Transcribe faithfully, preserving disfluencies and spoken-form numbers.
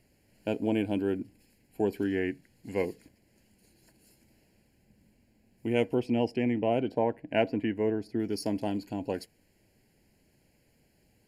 at one eight hundred, four three eight, vote. We have personnel standing by to talk absentee voters through this sometimes complex